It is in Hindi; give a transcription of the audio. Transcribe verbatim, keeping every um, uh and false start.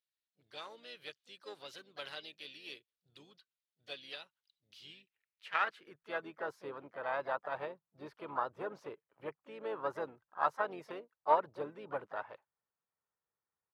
गांव में व्यक्ति को वजन बढ़ाने के लिए दूध, दलिया, घी, छाछ इत्यादि का सेवन कराया जाता है, जिसके माध्यम से व्यक्ति में वजन आसानी से और जल्दी बढ़ता है।